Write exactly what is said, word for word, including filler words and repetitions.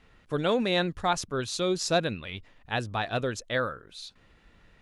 For no man prospers so suddenly as by others' errors.